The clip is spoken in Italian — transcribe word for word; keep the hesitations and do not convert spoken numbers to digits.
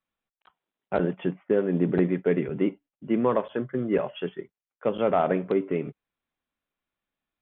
Ad eccezione di brevi periodi, dimorò sempre in diocesi, cosa rara in quei tempi.